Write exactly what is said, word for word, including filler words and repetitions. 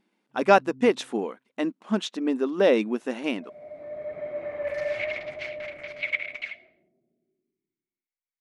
I got the pitchfork and punched him in the leg with the handle.